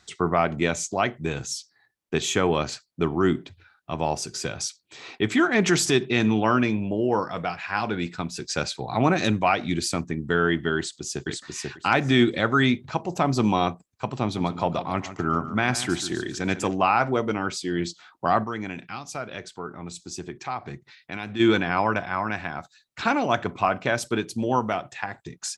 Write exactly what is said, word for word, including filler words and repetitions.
to provide guests like this that show us the root of all success. If you're interested in learning more about how to become successful, I want to invite you to something very, very specific. specific. I do every couple times a month, a couple times a month called the Entrepreneur Master Series. And it's a live webinar series where I bring in an outside expert on a specific topic. And I do an hour to hour and a half, kind of like a podcast, but it's more about tactics